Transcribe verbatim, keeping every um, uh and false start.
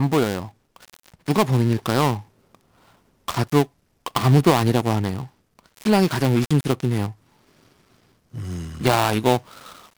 안 보여요. 누가 범인일까요? 가족 아무도 아니라고 하네요. 신랑이 가장 의심스럽긴 해요. 음. 야, 이거